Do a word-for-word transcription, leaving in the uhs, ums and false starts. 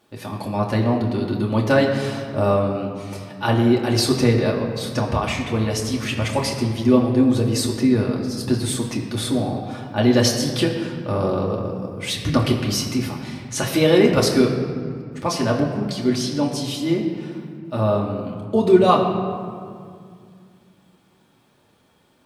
Et faire un combat à Thaïlande de, de, de Muay Thai, euh, aller, aller sauter, euh, sauter en parachute ou en élastique, ou je sais pas, je crois que c'était une vidéo à un moment donné où vous aviez sauté, euh, cette espèce de, sauter, de saut en, à l'élastique, euh, je sais plus dans quel pays c'était, enfin, ça fait rêver parce que je pense qu'il y en a beaucoup qui veulent s'identifier euh, au-delà